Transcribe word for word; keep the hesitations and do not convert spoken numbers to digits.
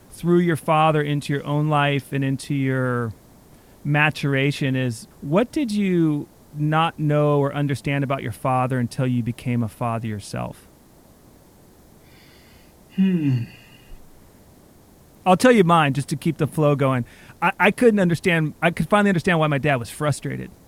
through your father into your own life and into your maturation is, what did you not know or understand about your father until you became a father yourself? Hmm. I'll tell you mine just to keep the flow going. I, I couldn't understand. I could finally understand why my dad was frustrated.